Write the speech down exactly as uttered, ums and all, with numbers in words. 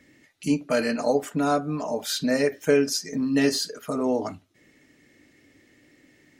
ging bei den Aufnahmen auf Snaefellsnes verloren.